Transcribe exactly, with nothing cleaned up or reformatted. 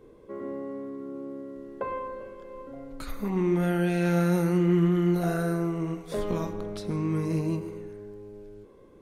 Come, Marianne, and flock to me.